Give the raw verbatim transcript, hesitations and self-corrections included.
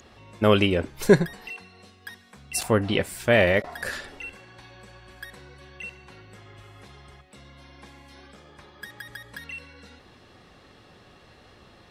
No Leon. It's for the effect.